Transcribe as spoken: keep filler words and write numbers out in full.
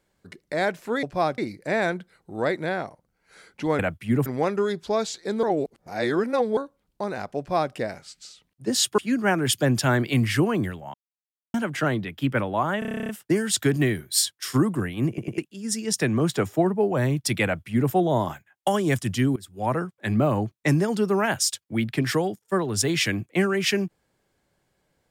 Ad-free podcast and right now. Join a beautiful Wondery Plus in the higher nowhere on Apple Podcasts. This spring, you'd rather spend time enjoying your lawn instead of trying to keep it alive? There's good news. TruGreen is the easiest and most affordable way to get a beautiful lawn. All you have to do is water and mow, and they'll do the rest. Weed control, fertilization, aeration.